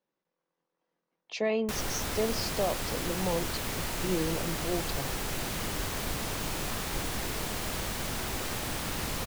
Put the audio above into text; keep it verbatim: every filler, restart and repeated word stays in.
Trains still stopped at Lamont for fuel and water.